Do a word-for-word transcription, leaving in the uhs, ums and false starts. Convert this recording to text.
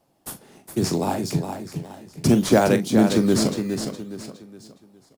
is like. Tim Chaddick mentioned this.